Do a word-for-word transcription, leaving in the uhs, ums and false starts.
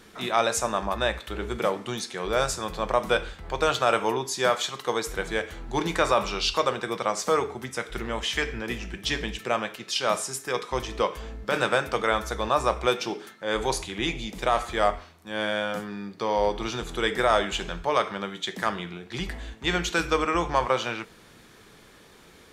i Alassane Mane, który wybrał duńskie Odense, no to naprawdę potężna rewolucja w środkowej strefie Górnika Zabrze. Szkoda mi tego transferu. Kubica, który miał świetne liczby, dziewięć bramek i trzy asysty, odchodzi do Benevento, grającego na zapleczu włoskiej ligi, trafia do drużyny, w której gra już jeden Polak, mianowicie Kamil Glik. Nie wiem, czy to jest dobry ruch, mam wrażenie, że